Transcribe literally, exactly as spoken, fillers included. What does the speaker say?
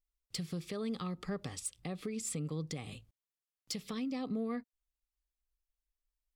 to fulfilling our purpose every single day. To find out more,